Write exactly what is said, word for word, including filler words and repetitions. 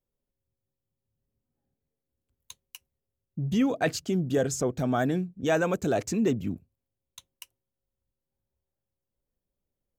Biyu a cikin biyar sau tamanin ya zama talatin da biyu.